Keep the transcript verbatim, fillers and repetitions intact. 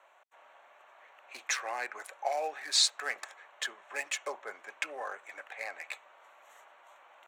He tried with all his strength to wrench open the door in a panic.